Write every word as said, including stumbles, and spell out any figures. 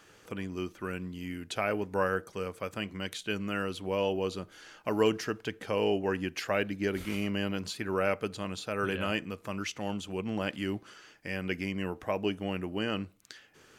Bethany Lutheran, you tie with Briarcliff. I think mixed in there as well was a, a road trip to Co where you tried to get a game in in Cedar Rapids on a Saturday yeah. night, and the thunderstorms wouldn't let you, and a game you were probably going to win.